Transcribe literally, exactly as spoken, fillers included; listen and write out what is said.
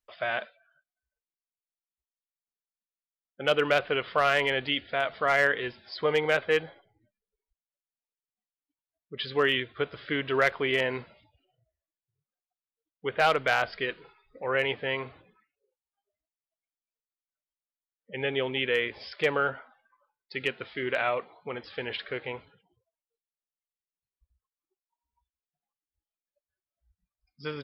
fat. Another method of frying in a deep fat fryer is the swimming method, which is where you put the food directly in without a basket or anything. And then you'll need a skimmer to get the food out when it's finished cooking. This is